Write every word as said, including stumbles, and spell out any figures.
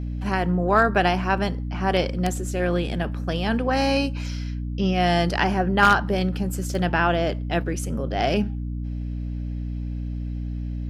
had more, but I haven't had it necessarily in a planned way. And I have not been consistent about it every single day.